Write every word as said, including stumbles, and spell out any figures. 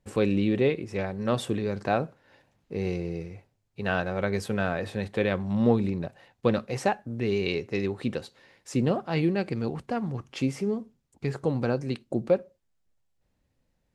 fue libre y se ganó su libertad. Eh, y nada, la verdad que es una, es una historia muy linda. Bueno, esa de, de dibujitos. Si no, hay una que me gusta muchísimo, que es con Bradley Cooper.